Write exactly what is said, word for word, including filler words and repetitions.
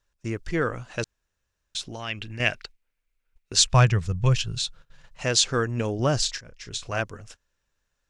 The Epeira has a lined net. The spider of the bushes has her no less treacherous labyrinth.